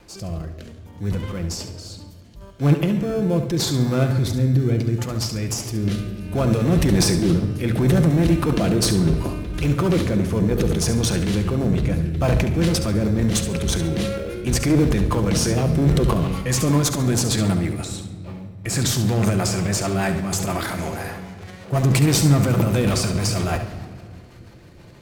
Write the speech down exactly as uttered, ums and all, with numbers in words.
Start with a princess. When Emperor Moctezuma, whose name directly translates to Cuando no tienes seguro, el cuidado médico parece un lujo. En Cover California te ofrecemos ayuda económica para que puedas pagar menos por tu seguro. Inscríbete en cover c a punto com. Esto no es condensación, amigos. Es el sudor de la cerveza light más trabajadora. Cuando quieres una verdadera cerveza light,